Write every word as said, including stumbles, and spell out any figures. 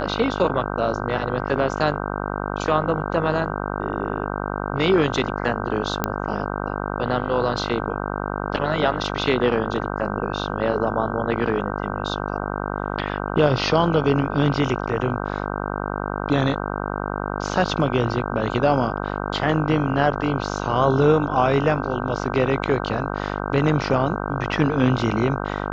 şey sormak lazım. Yani mesela sen şu anda muhtemelen e, neyi önceliklendiriyorsun mesela hayatta? Önemli olan şey bu. Muhtemelen yanlış bir şeyleri önceliklendiriyorsun veya zamanını ona göre yönetemiyorsun falan. Ya şu anda benim önceliklerim, yani saçma gelecek belki de ama kendim neredeyim, sağlığım, ailem olması gerekiyorken benim şu an bütün önceliğim